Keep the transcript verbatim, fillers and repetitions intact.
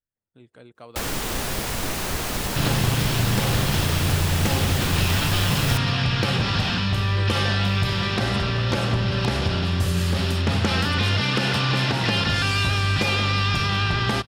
el, el caudal.